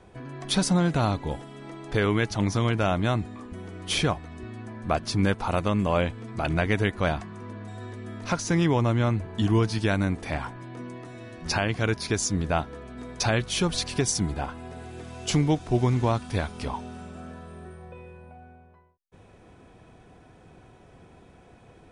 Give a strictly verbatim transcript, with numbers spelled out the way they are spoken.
최선을 다하고 배움에 정성을 다하면 취업, 마침내 바라던 널 만나게 될 거야. 학생이 원하면 이루어지게 하는 대학. 잘 가르치겠습니다. 잘 취업시키겠습니다. 충북보건과학대학교.